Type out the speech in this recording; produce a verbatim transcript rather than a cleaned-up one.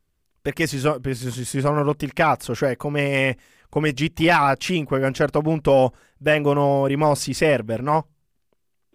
perché si, so, si, si sono rotti il cazzo, cioè come, come G T A cinque che a un certo punto vengono rimossi i server, no?